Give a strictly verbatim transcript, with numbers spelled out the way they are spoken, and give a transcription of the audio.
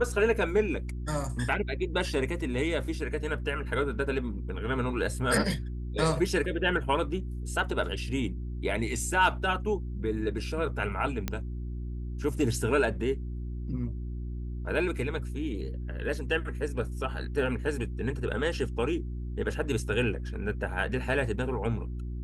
بس خليني اكمل لك. اه انت عارف اكيد بقى الشركات اللي هي في شركات هنا بتعمل حاجات الداتا اللي من غير ما نقول الاسماء. في اه شركات بتعمل الحوارات دي، الساعه بتبقى ب عشرين، يعني الساعه بتاعته بال... بالشهر بتاع المعلم ده. شفت الاستغلال قد ايه؟ مم. فده اللي بكلمك فيه، لازم تعمل حسبه صح، تعمل حسبه ان انت تبقى ماشي في طريق ما يبقاش حد بيستغلك، عشان انت دي الحاله اللي هتبنيها طول عمرك.